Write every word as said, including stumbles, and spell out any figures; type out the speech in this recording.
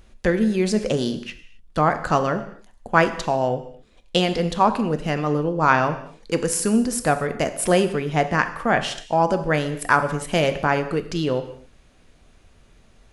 thirty years of age, dark color, quite tall, and in talking with him a little while, it was soon discovered that slavery had not crushed all the brains out of his head by a good deal.